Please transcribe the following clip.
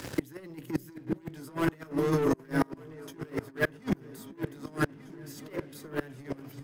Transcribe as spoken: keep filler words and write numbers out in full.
is then because we designed our world around, around humans. We designed steps around humans.